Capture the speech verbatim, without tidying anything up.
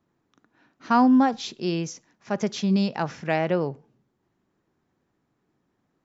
how much is Fettuccine Alfredo